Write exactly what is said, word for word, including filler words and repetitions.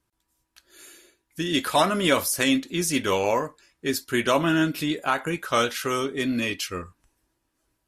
The economy of Saint Isidore is predominantly agricultural in nature.